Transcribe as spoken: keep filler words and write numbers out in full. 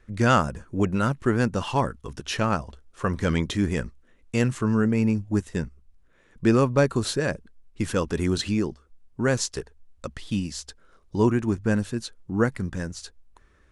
God would not prevent the heart of the child from coming to him and from remaining with him. Beloved by Cosette, he felt that he was healed, rested, appeased, loaded with benefits, recompensed.